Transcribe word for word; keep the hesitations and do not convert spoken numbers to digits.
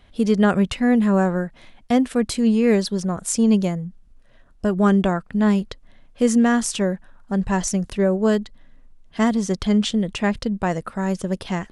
He did not return, however, and for two years was not seen again. But one dark night, his master, on passing through a wood, had his attention attracted by the cries of a cat.